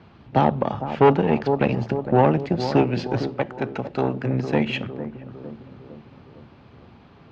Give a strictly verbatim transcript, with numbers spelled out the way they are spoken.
Baba further explains the quality of service expected of the organization.